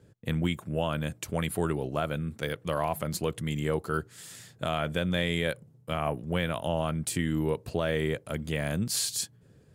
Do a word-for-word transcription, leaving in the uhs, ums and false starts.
in week one, twenty-four to eleven. They, their offense looked mediocre. Uh, then they uh, went on to play against